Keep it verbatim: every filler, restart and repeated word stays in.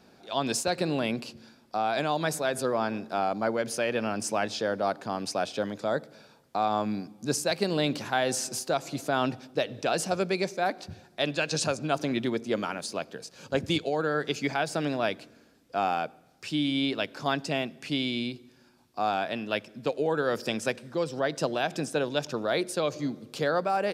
On the second link, uh, and all my slides are on uh, my website and on slideshare dot com slash Jeremy Clark. Um, the second link has stuff he found that does have a big effect, and that just has nothing to do with the amount of selectors. Like the order, if you have something like uh, P, like content P, uh, and like the order of things, like it goes right to left instead of left to right. So if you care about it,